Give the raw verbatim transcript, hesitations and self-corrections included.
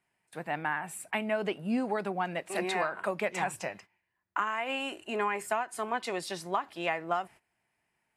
with M S. I know that you were the one that said yeah. to her, go get yeah. tested. I, you know, I saw it so much. It was just lucky. I love